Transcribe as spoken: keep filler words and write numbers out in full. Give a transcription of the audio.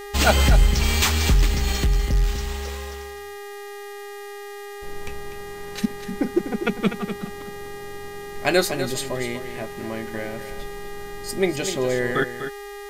I know something just funny happened in Minecraft. Something just hilarious.